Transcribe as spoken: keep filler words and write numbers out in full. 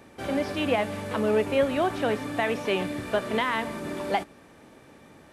In the studio, and we'll reveal your choice very soon. But for now, let's